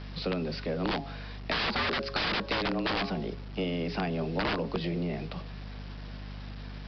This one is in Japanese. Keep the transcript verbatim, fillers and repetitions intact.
するんですけれども、えー、それが使われているのがまさにさんよんごのろくじゅうにねんと。